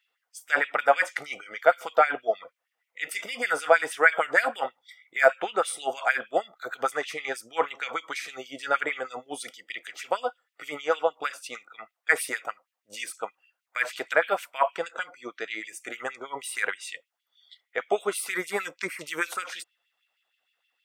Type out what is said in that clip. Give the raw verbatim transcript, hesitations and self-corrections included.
стали продавать книгами, как фотоальбомы. Эти книги назывались Record Album, и оттуда слово «альбом», как обозначение сборника, выпущенной единовременно музыки, перекочевало к виниловым пластинкам, кассетам, дискам, пачке треков в папке на компьютере или стриминговом сервисе. Эпоху с середины тысяча девятьсот шестидесятых